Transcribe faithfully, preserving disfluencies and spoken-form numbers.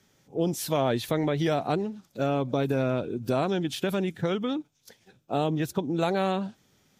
Und zwar, ich fange mal hier an, äh, bei der Dame mit Stefanie Kölbel. Ähm, jetzt kommt ein langer